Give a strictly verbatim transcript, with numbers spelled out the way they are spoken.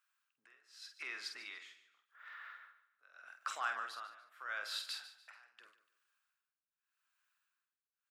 This is the issue. The climbers on Everest